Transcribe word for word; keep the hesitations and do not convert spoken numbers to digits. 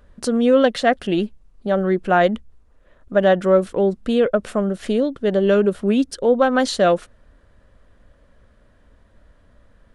"The mule exactly," Jan replied. "But I drove old Pier up from the field with a load of wheat all by myself."